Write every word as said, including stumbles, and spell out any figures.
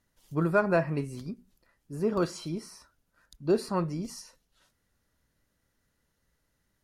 Boulevard d'Arnézy, zéro six, deux cent dix